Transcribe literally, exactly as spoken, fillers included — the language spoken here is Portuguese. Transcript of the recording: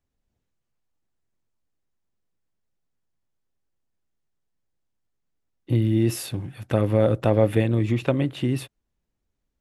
Isso, eu tava, eu tava vendo justamente isso.